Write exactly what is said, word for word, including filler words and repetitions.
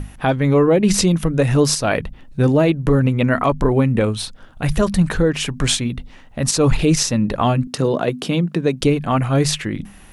Having already seen from the hillside the light burning in our upper windows, I felt encouraged to proceed, and so hastened on till I came to the gate on High Street.